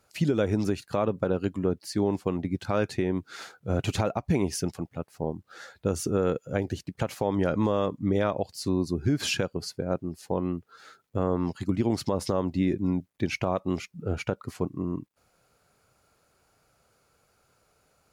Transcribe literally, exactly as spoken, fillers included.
vielerlei Hinsicht, gerade bei der Regulation von Digitalthemen, äh, total abhängig sind von Plattformen. Dass äh, eigentlich die Plattformen ja immer mehr auch zu so Hilfs-Sheriffs werden von ähm, Regulierungsmaßnahmen, die in den Staaten äh, stattgefunden